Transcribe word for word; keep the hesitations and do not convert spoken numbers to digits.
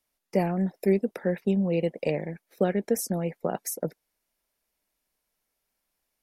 Down through the perfume-weighted air fluttered the snowy fluffs of